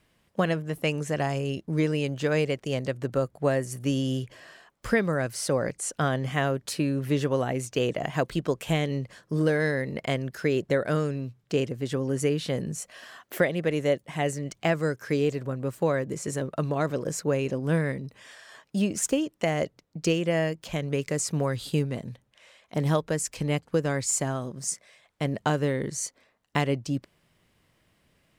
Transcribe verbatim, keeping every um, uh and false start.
One of the things that I really enjoyed at the end of the book was the primer of sorts on how to visualize data, how people can learn and create their own data visualizations. For anybody that hasn't ever created one before, this is a, a marvelous way to learn. You state that data can make us more human and help us connect with ourselves and others at a deep